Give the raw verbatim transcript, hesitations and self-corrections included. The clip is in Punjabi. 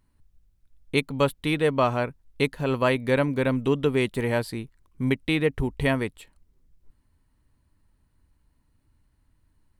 ਇਕ ਬਸਤੀ ਦੇ ਬਾਹਰ ਇਕ ਹਲਵਾਈ ਗਰਮ ਗਰਮ ਦੁੱਧ ਵੇਚ ਰਿਹਾ ਸੀ, ਮਿੱਟੀ ਦੇ ਠੂਠਿਆਂ ਵਿਚ.